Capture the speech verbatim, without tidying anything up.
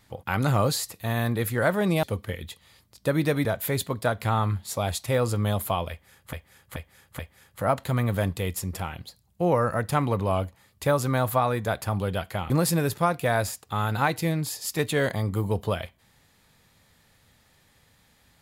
I'm the host, and if you're ever in the Facebook page, it's www.facebook.com slash Tales of Male Folly for upcoming event dates and times, or our Tumblr blog, tales of male folly dot tumblr dot com. You can listen to this podcast on iTunes, Stitcher, and Google Play.